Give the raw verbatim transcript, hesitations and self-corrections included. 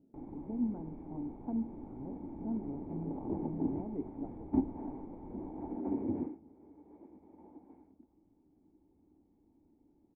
Wenn man schon Pfand zahlt, dann sollte man auch eine Mehrwegflasche bezahlen.